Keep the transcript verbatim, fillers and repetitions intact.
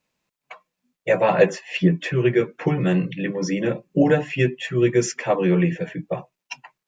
Er war als viertürige Pullman-Limousine oder viertüriges Cabriolet verfügbar.